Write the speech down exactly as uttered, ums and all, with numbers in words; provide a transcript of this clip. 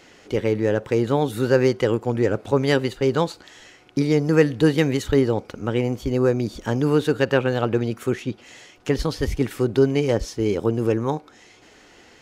été réélu à la présidence, vous avez été reconduit à la première vice-présidence. Il y a une nouvelle deuxième vice-présidente, Marilyn Sinewami, un nouveau secrétaire général, Dominique Fauchy. Quel sens est-ce qu'il faut donner à ces renouvellements?